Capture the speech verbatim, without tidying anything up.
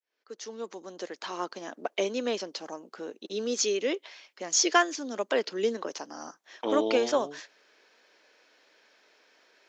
그 중요 부분들을 다 그냥 마 애니메이션처럼 그 이미지를 그냥 시간 순으로 빨리 돌리는 거 있잖아. 그렇게 해서 어.